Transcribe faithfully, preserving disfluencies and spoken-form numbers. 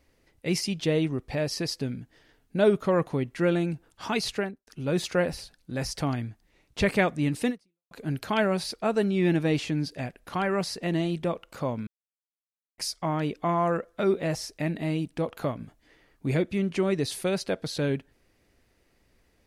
A C J Repair System. No coracoid drilling, high strength, low stress, less time. Check out the Infinity Lock and Kairos other new innovations at kairos n a dot com. X I R O S N A dot com. We hope you enjoy this first episode.